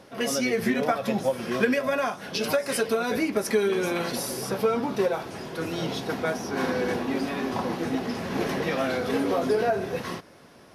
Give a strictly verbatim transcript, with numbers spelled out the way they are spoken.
Apprécié, vu de partout. Le Nirvana, j'espère que c'est ton avis parce que ça fait un bout t'es là. Tony, je te passe euh, Lionel pour te dire... Euh,